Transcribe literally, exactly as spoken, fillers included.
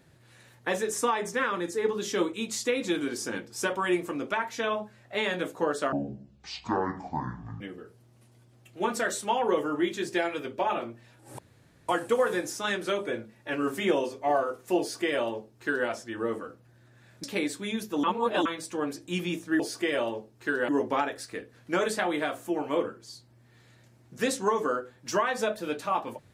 As it slides down, it's able to show each stage of the descent, separating from the back shell and, of course, our sky crane maneuver. Once our small rover reaches down to the bottom, our door then slams open and reveals our full-scale Curiosity rover. In this case, we use the Mindstorm's E V three scale Curiosity robotics kit. Notice how we have four motors. This rover drives up to the top of